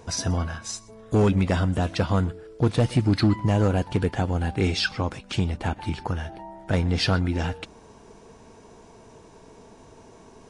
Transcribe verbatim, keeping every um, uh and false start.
آسمان است. قول می دهم در جهان قدرتی وجود ندارد که بتواند عشق را به کینه تبدیل کند و این نشان می دهد